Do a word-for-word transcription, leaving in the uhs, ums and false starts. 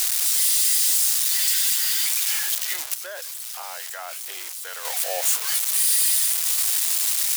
You bet I got a better offer.